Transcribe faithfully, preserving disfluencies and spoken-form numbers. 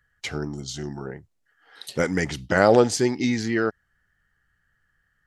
turn the Zoom ring. That makes balancing easier.